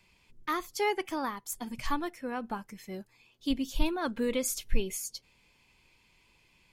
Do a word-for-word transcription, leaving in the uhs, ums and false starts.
After the collapse of the Kamakura Bakufu, he became a Buddhist priest.